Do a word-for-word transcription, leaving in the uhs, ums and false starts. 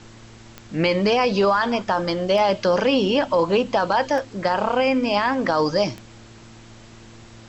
Mendea joan eta mendea etorri, hogeita bat garrenean gaude.